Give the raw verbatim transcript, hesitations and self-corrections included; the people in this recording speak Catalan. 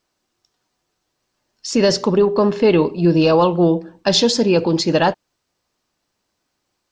Si descobriu com fer-ho i ho dieu a algú, això seria considerat